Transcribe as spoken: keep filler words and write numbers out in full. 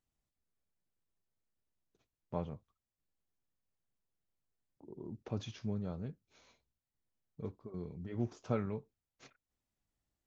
맞아. 그 바지 주머니 안에 어, 그 미국 스타일로